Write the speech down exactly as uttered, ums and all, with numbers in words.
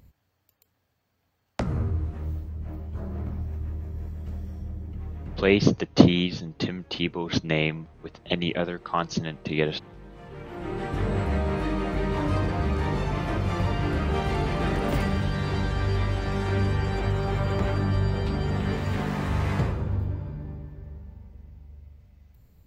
Place the T's in Tim Tebow's name with any other consonant to get a